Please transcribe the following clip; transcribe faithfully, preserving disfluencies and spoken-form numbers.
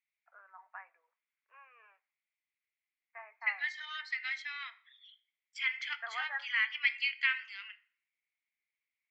เออลองไปดูอืมใช่ใช่ฉันก็ชอบฉันก็ชอบฉันชอบชอบกีฬาที่มันยืดกล้ามเนื้อมัน